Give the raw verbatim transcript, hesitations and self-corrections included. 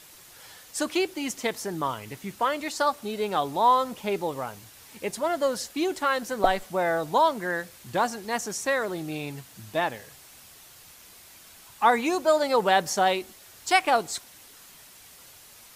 So keep these tips in mind if you find yourself needing a long cable run. It's one of those few times in life where longer doesn't necessarily mean better. Are you building a website? Check out